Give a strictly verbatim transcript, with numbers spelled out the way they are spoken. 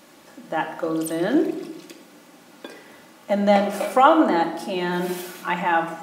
That goes in. And then from that can, I have